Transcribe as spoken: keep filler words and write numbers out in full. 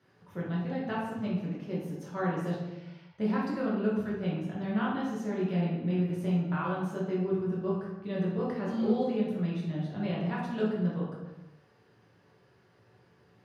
for it. And I feel like that's the thing for the kids that's hard, is that they have to go and look for things, and they're not necessarily getting maybe the same balance that they would with a book. You know, the book has Mm. all the information in it, and yeah, they have to look in the book.